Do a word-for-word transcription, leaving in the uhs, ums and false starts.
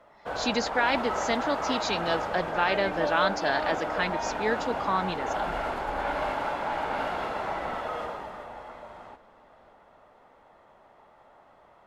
She described its central teaching of Advaita Vedanta as a kind of spiritual communism.